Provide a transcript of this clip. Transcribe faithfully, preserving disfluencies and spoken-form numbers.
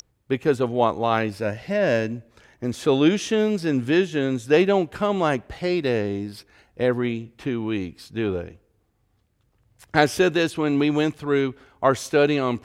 because of what lies ahead. And solutions and visions, they don't come like paydays every two weeks, do they? I said this when we went through our study on